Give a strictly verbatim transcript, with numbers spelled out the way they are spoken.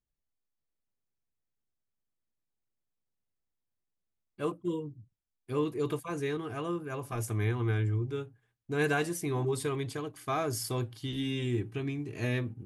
Eu tô, eu, eu tô fazendo, ela, ela faz também, ela me ajuda. Na verdade, assim, o almoço geralmente ela que faz, só que pra mim é.